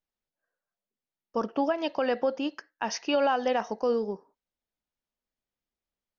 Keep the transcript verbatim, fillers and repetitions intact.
Portugaineko lepotik Askiola aldera joko dugu.